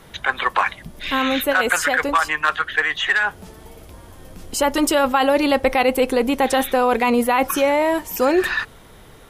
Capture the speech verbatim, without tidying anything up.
pentru bani. Am înțeles. Dar pentru și atunci... că banii n-aduc fericirea. Și atunci valorile pe care ți-ai clădit această organizație sunt?